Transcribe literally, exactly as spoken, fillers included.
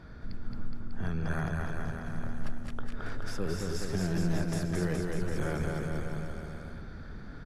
And uh, so this is kind of that spirit. Uh,